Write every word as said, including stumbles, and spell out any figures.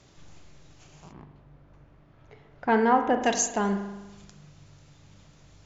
канал татарстан